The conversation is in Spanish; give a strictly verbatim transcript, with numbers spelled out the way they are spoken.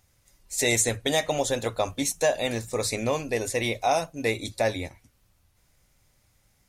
Se desempeña como centrocampista en el Frosinone de la Serie A de Italia.